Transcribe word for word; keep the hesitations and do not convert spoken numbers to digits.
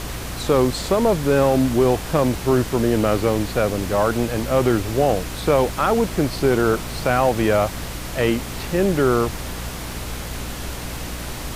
So some of them will come through for me in my Zone seven garden and others won't. So I would consider salvia a tender